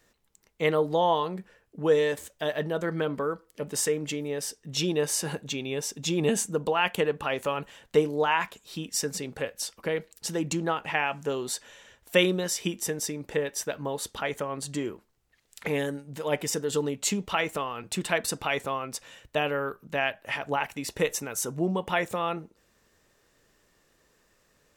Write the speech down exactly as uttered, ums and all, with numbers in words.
And along with a, another member of the same genus, genus, genius, genus, the black-headed python, they lack heat-sensing pits, okay? So they do not have those famous heat-sensing pits that most pythons do. And like I said, there's only two python, two types of pythons that are that have, lack these pits, and that's the Woma python.